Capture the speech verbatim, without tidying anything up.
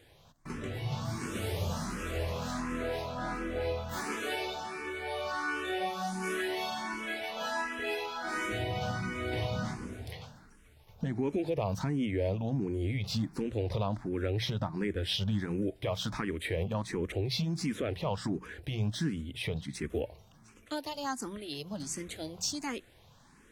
美国共和党参议员罗姆尼预计总统特朗普仍是党内的实力人物，表示他有权要求重新计算票数，并质疑选举结果。澳大利亚总理莫里森称，期待